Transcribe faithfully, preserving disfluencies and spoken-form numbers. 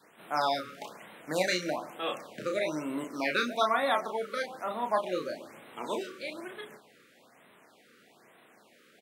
මෙහෙම ඉන්නවා. ඔව්. එතකොට මැඩම් තමයි අත පොඩ්ඩක් අහම පටලවලා දාන්නේ. අහම? ඒක මොකද?